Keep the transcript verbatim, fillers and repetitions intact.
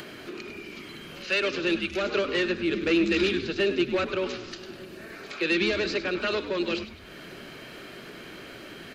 cero sesenta y cuatro, es decir, veinte mil sesenta y cuatro, que debía haberse cantado con dos...